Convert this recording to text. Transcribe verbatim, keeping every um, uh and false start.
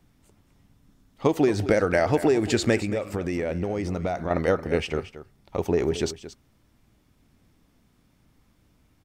Hopefully it's better now. Hopefully it was just making up for the uh, noise in the background of air conditioner. Hopefully it was just...